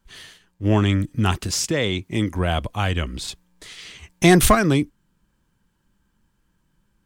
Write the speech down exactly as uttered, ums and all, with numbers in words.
warning not to stay and grab items. And finally,